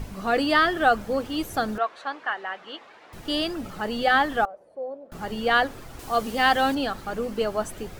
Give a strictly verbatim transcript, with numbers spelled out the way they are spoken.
घडियाल र गोही संरक्षणका लागि केन घरियाल र सोन घरियाल अभयारण्यहरू व्यवस्थित